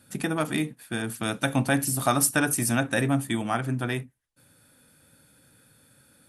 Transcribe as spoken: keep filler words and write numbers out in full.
في كده بقى في ايه، في في اتاك اون تايتنز خلاص ثلاث سيزونات تقريبا في يوم، عارف انت ليه؟